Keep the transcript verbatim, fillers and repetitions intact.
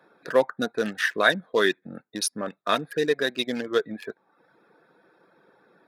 Trockneten Schleimhäuten ist man anfälliger gegenüber Infektionen.